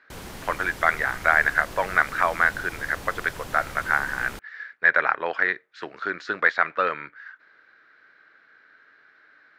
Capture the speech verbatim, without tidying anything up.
ผลผลิตบางอย่างได้นะครับต้องนำเข้ามากขึ้นนะครับก็จะไปกดดันราคาอาหารในตลาดโลกให้สูงขึ้นซึ่งไปซ้ำเติม